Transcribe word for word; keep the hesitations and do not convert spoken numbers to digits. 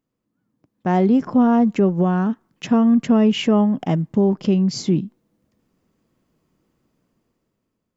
Balli Kaur Jaswal Chan Choy Siong and Poh Kay Swee